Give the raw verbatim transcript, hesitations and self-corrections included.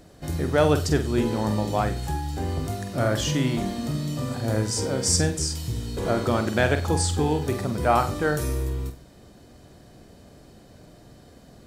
a relatively normal life. Uh, she has uh, since uh, gone to medical school, become a doctor,